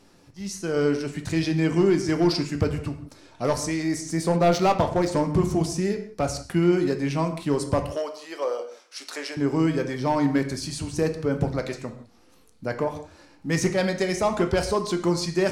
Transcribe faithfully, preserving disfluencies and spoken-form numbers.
dix, euh, je suis très généreux et zéro, je ne suis pas du tout. Alors ces, ces sondages-là, parfois, ils sont un peu faussés parce qu'il y a des gens qui n'osent pas trop dire euh, je suis très généreux. Il y a des gens, ils mettent six ou sept, peu importe la question. D'accord ? Mais c'est quand même intéressant que personne ne se considère